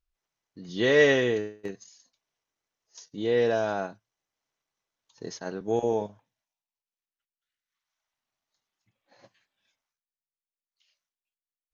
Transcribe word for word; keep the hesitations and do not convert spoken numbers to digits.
Yes, si era, se salvó.